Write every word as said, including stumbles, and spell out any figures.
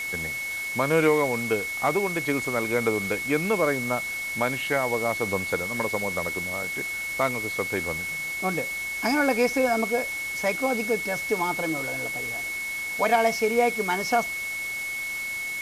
തന്നെ മനോരോഗമുണ്ട്, അതുകൊണ്ട് ചികിത്സ നൽകേണ്ടതുണ്ട് എന്ന് പറയുന്ന മനുഷ്യാവകാശ ധ്വംസനം നമ്മുടെ സമൂഹത്തിൽ നടക്കുന്നതായിട്ട് താങ്കൾക്ക് ശ്രദ്ധയിൽ വന്നിട്ടുണ്ട്? ഉണ്ട്. അങ്ങനെയുള്ള കേസ് നമുക്ക് സൈക്കോളജിക്കൽ ടെസ്റ്റ് മാത്രമേ ഉള്ളൂ അതിനുള്ള പരിഹാരം. ഒരാളെ ശരിയാക്കി മനഃശാസ്ത്ര